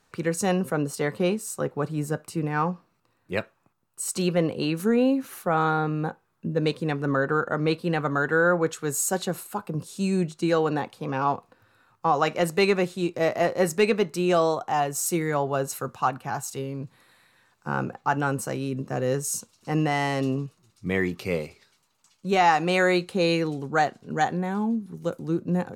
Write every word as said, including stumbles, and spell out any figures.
Peterson from The Staircase, like what he's up to now. Yep. Stephen Avery from The Making of the Murderer, or Making of a Murderer, which was such a fucking huge deal when that came out. Uh, like as big of a hu- as big of a deal as Serial was for podcasting. Um, Adnan Syed, that is, and then Mary Kay. Yeah, Mary Kay Ret- Ratenow, Lutenow.